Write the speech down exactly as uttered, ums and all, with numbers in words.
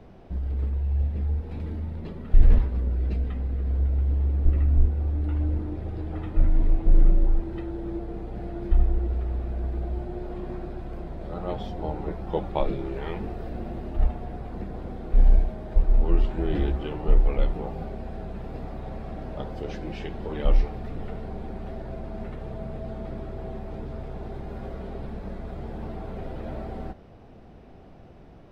Teraz mamy kopalnię. Później jedziemy w lewo. Tak coś mi się kojarzy.